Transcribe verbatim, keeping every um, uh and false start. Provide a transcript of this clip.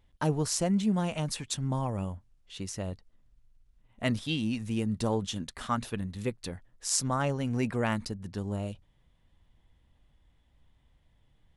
"I will send you my answer tomorrow," she said. And he, the indulgent, confident Victor, smilingly granted the delay.